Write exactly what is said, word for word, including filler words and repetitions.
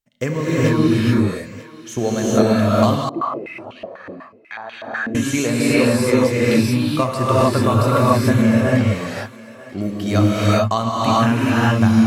Emily Julian, suomentanut Antti Silensi kaksituhattakaksikymmentäneljä. Lukija Antti